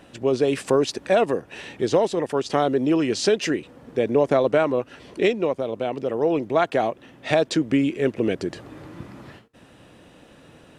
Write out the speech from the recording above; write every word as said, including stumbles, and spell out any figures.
was a first ever. It's also the first time in nearly a century that North Alabama, in North Alabama, that a rolling blackout had to be implemented.